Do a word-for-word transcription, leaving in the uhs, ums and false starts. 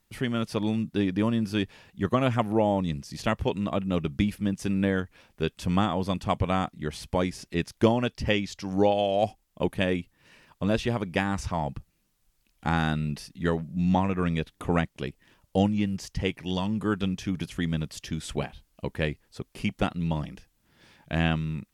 three minutes alone. The, the onions, uh, you're going to have raw onions. You start putting, I don't know, the beef mince in there, the tomatoes on top of that, your spice. It's going to taste raw, okay? Unless you have a gas hob and you're monitoring it correctly. Onions take longer than two to three minutes to sweat, okay? So keep that in mind. Um,